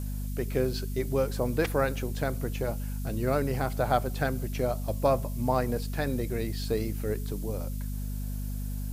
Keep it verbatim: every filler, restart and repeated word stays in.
because it works on differential temperature, and you only have to have a temperature above minus ten degrees C for it to work.